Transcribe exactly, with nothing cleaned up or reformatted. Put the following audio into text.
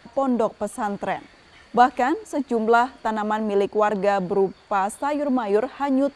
pondok pesantren. Bahkan sejumlah tanaman milik warga berupa sayur mayur hanyut